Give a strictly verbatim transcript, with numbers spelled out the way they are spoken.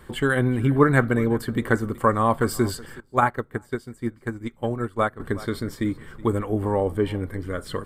And he wouldn't have been able to because of the front office's lack of consistency, because of the owner's lack of consistency with an overall vision and things of that sort.